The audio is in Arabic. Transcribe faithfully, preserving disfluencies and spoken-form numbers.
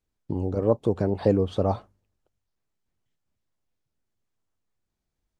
جربته وكان حلو بصراحة.